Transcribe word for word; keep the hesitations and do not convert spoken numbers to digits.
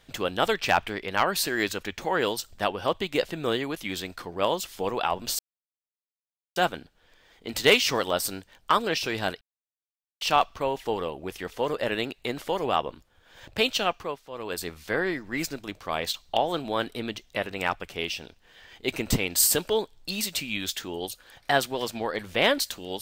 to another chapter in our series of tutorials that will help you get familiar with using Corel's Photo Album seven. In today's short lesson, I'm going to show you how to Paintshop Pro Photo with your photo editing in Photo Album. Paintshop Pro Photo is a very reasonably priced, all-in-one image editing application. It contains simple, easy-to-use tools, as well as more advanced tools